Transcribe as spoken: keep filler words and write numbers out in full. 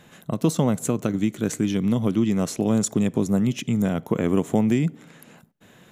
A to som len chcel tak vykresliť, že mnoho ľudí na Slovensku nepozná nič iné ako eurofondy